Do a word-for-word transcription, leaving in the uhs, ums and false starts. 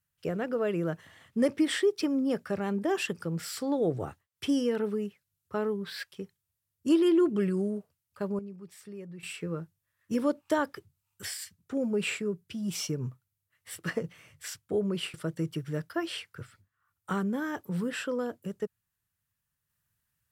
И она говорила: напишите мне карандашиком слово «первый» по-русски или «люблю» кого-нибудь следующего. И вот так с помощью писем, с, с помощью вот этих заказчиков она вышила это